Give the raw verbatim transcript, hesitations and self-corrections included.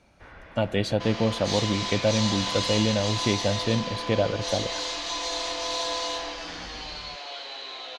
Ate esateko zabor bilketaren bultzatzaile nagusia izan zen ezker abertzalea.